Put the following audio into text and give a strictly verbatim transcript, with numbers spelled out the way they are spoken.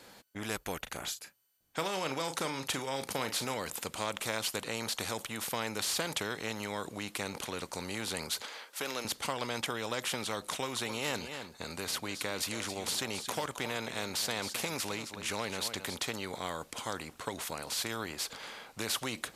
Yle Podcast. Hello and welcome to All Points North, the podcast that aims to help you find the center in your weekend political musings. Finland's parliamentary elections are closing in, and this week, as usual, Sini Korpinen and Sam Kingsley join us to continue our party profile series. This week,